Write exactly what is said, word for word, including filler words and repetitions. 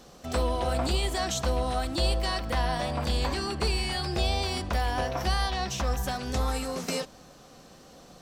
Кто ни за что никогда не любил, мне и так хорошо со мною.